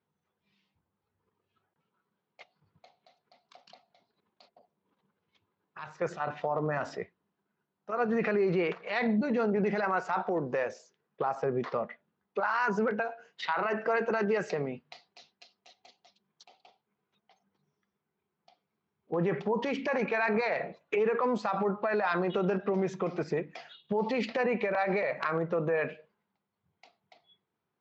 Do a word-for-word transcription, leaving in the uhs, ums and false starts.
আজকে স্যার ফর্মে আছে, তোরা যদি খালি এই যে এক দুজন যদি খালি আমার সাপোর্ট দেস ক্লাসের ভিতর, ক্লাস বেটা সারা রাত করে তোরা দিয়েছি আমি। ওই যে পঁচিশ তারিখের আগে এরকম সাপোর্ট পাইলে আমি তোদের প্রমিস করতেছি পঁচিশ তারিখের আগে আমি তোদের